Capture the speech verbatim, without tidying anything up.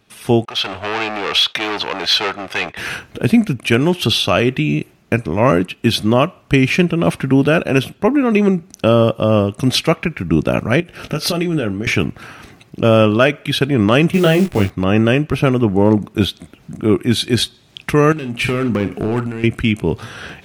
focus and honing your skills on a certain thing. I think the general society at large is not patient enough to do that, and it's probably not even uh, uh, constructed to do that, right? That's not even their mission. Uh, like you said, you know, ninety-nine point nine nine percent of the world is is is turned and churned by ordinary people.